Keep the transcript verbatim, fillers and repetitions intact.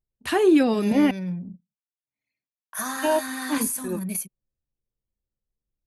太う陽ね。ーん。ああ、そうなんです。